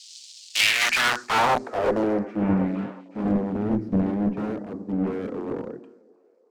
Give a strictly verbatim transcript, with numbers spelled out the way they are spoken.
Paul Carter Junior won the league's Manager of the Year award.